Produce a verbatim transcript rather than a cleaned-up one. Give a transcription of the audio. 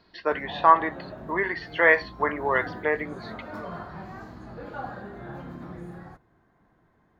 that you sounded really stressed when you were explaining the situation.